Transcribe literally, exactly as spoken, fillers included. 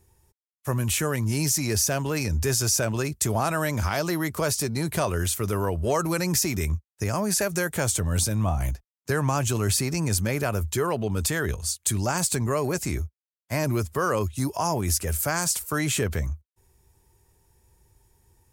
From ensuring easy assembly and disassembly to honoring highly requested new colors for their award-winning seating, they always have their customers in mind. Their modular seating is made out of durable materials to last and grow with you. And with Burrow, you always get fast, free shipping.